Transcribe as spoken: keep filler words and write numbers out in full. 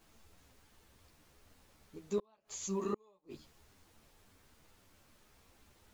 эдуард суровый